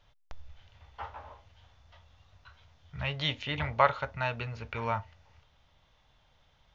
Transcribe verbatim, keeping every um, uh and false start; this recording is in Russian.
найди фильм бархатная бензопила